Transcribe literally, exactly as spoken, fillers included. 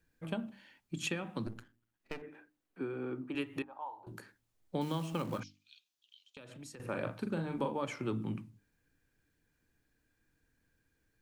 yaparken hiç şey yapmadık. Hep e, biletleri aldık. Ondan sonra başvurduk. Gerçi bir sefer yaptık. Hani ba- başvuruda bulunduk.